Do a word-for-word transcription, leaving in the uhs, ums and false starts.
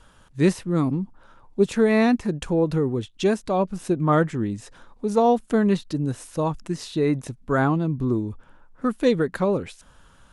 This room, which her aunt had told her was just opposite Marjorie's, was all furnished in the softest shades of brown and blue, her favourite colours.